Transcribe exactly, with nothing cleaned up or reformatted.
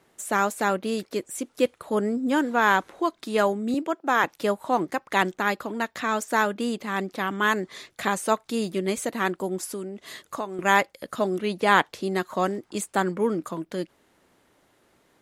ชาวซาอุดีเจ็ดสิบเจ็ดคนย้อนว่าพวกเกี่ยวมีบทบาทเกี่ยวข้องกับการตายของนักข่าวซาอุดีทานจามันคาซอกกีอยู่ในสถานกงสุลของรัฐของริยาดที่นครอิสตันบุลของเตุรกี